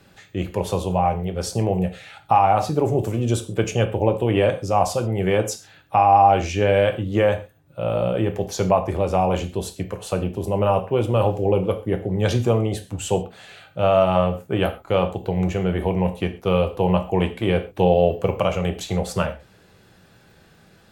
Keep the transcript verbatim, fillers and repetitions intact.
jejich prosazování ve sněmovně. A já si troufnu tvrdit, že skutečně tohleto je zásadní věc a že je, je potřeba tyhle záležitosti prosadit. To znamená, to je z mého pohledu takový jako měřitelný způsob, jak potom můžeme vyhodnotit to, nakolik je to pro Pražany přínosné.